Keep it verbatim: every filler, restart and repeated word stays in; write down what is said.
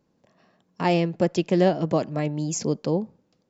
I am particular about my Mee Soto